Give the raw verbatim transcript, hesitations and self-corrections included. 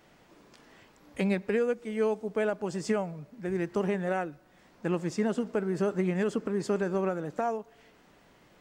En el periodo que yo ocupé la posición de director general de la Oficina Supervisor, de Ingenieros Supervisores de Obras del Estado,